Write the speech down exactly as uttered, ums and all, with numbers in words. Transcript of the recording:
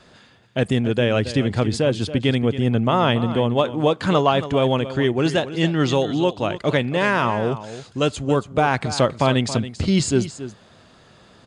at the end of the day, like Stephen Covey says, just beginning with the end in mind and going, what what kind of life do I want to create? What does that end result look like? Okay, now let's work back and start finding some pieces